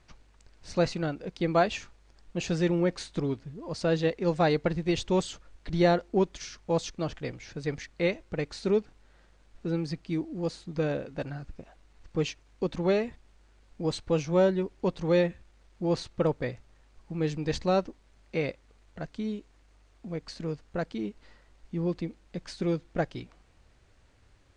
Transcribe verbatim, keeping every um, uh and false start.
Selecionando aqui em baixo, vamos fazer um extrude, ou seja, ele vai a partir deste osso criar outros ossos que nós queremos. Fazemos E para extrude, fazemos aqui o osso da, da nádega, depois outro E, o osso para o joelho, outro E, o osso para o pé. O mesmo deste lado, E para aqui, o extrude para aqui e o último extrude para aqui.